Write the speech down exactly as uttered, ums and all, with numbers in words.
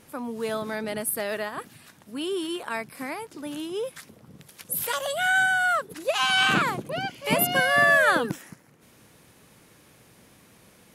from Willmar, Minnesota. We are currently setting up! Yeah! Fist pump!